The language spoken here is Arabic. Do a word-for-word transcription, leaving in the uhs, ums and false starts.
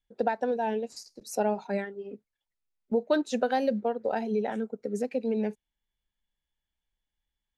كنت باعتمد على نفسي بصراحة يعني، وكنتش باغلِّب برضه أهلي، لأ أنا كنت باذاكر من نفسي.